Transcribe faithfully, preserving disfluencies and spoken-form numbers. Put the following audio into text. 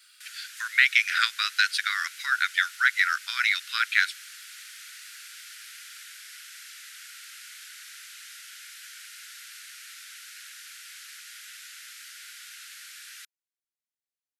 We're making How About That Cigar a part of your regular audio podcast.